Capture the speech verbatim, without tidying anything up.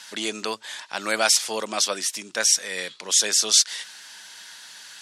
abriendo a nuevas formas o a distintos eh, procesos